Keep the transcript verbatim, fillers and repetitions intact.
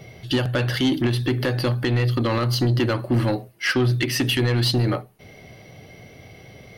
Pierre Patry, le spectateur pénètre dans l'intimité d'un couvent, chose exceptionnelle au cinéma.